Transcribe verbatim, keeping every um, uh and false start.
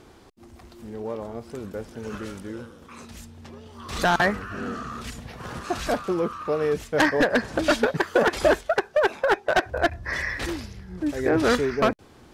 You know what, honestly, the best thing would be to do... Die. It looks funny as hell. These guys are fucking...